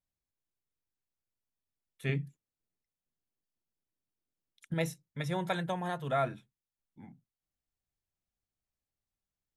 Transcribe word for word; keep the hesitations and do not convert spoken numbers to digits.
Sí. Messi, Messi es un talento más natural.